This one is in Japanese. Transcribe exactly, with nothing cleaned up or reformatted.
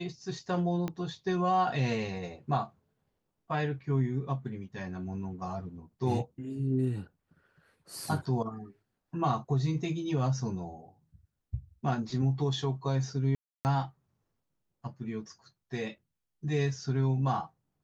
出したものとしては、えー、まあ、ファイル共有アプリみたいなものがあるのと、えー、あとは、まあ、個人的には、その、まあ、地元を紹介するようなアプリを作って、で、それをまあ、